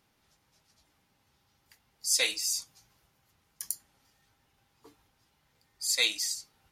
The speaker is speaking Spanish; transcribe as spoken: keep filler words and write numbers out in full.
seis, seis,